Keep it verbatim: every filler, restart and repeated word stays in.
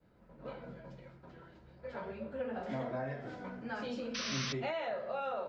Travolín colorado. No, nadie. No, sí. Sí. Eh, oh.